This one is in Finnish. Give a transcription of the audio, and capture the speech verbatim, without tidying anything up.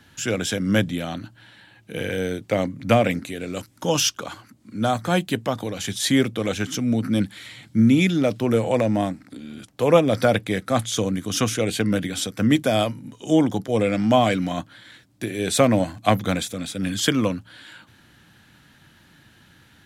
sosiaalisen median tai darin kielellä, koska nämä kaikki pakolaiset, siirtolaiset sun muut, niin niillä tulee olemaan todella tärkeä katsoa niin kuin sosiaalisessa mediassa, että mitä ulkopuolinen maailma sanoo Afganistanissa, niin silloin